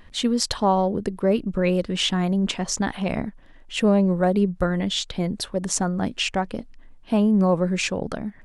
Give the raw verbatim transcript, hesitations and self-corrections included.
She was tall, with a great braid of shining chestnut hair, showing ruddy burnished tints where the sunlight struck it, hanging over her shoulder.